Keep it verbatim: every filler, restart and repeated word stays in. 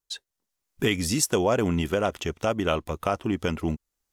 Există oare un nivel acceptabil al păcatului pentru un